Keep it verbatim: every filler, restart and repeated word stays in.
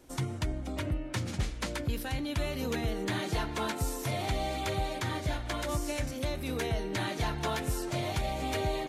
He find it very well, na jackpot. Eh, na jackpot. Pocket heavy well, na jackpot.